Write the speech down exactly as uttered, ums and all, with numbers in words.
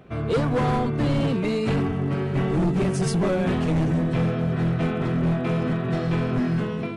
It won't be me who gets us working.